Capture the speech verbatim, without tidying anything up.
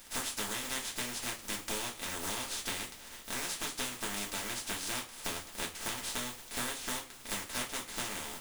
First, the reindeer skins have to be bought in a raw state, and this was done for me by Mister Zappa at Tromsø, Kastrup, and Kautokeino.